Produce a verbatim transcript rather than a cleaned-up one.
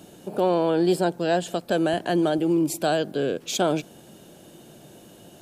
Donc, on les encourage fortement à demander au ministère de changer.